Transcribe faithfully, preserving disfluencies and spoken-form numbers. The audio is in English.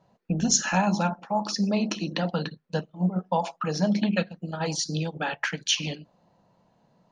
This has approximately doubled the number of presently recognized neobatrachians.